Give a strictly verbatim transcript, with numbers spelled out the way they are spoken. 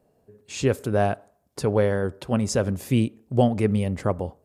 shift that to where twenty-seven feet won't get me in trouble.